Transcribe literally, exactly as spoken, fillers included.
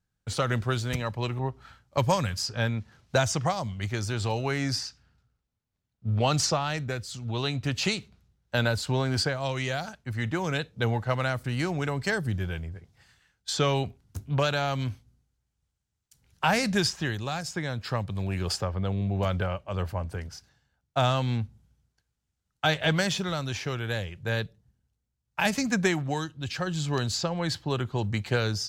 start imprisoning our political opponents. And that's the problem, because there's always one side that's willing to cheat and that's willing to say, oh yeah, if you're doing it, then we're coming after you and we don't care if you did anything. So, but um, I had this theory, last thing on Trump and the legal stuff, and then we'll move on to other fun things. Um, I, I mentioned it on the show today that I think that they were, the charges were in some ways political because